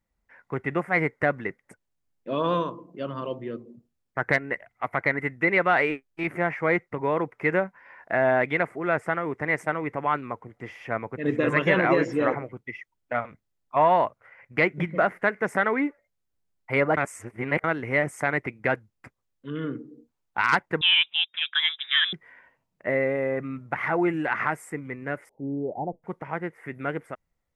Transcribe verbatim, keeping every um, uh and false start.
كنت دفعة التابلت. اه يا نهار ابيض. فكان فكانت الدنيا بقى ايه إيه فيها شوية تجارب كده. آه، جينا في اولى ثانوي وتانية ثانوي، طبعا ما كنتش ما كانت كنتش بذاكر درمغانه دي يا قوي بصراحة، ما زياد. كنتش مهتم. اه. جاي- جيت بقى في ثالثة ثانوي. هي بقى دي السنة اللي هي سنة الجد. امم. قعدت آم، بحاول احسن من نفسي. انا كنت حاطط في دماغي